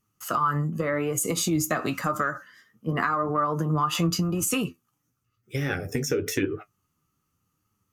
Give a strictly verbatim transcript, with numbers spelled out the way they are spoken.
on various issues that we cover in our world in Washington, D C. Yeah, I think so too.